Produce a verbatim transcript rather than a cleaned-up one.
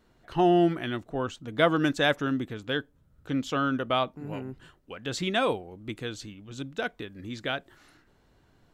home, and of course the government's after him because they're concerned about, mm-hmm. well, what does he know? Because he was abducted, and he's got